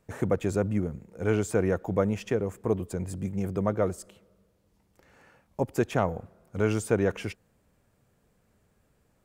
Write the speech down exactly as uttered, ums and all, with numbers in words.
Chyba cię zabiłem. Reżyseria Kuba Nieścierow, producent Zbigniew Domagalski. Obce ciało. Reżyseria Krzysztof